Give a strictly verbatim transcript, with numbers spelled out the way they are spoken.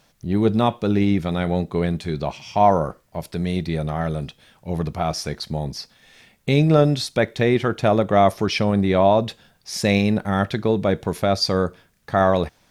You would not believe, and I won't go into the horror of the media in Ireland over the past six months. England, Spectator, Telegraph were showing the odd, sane article by Professor Carl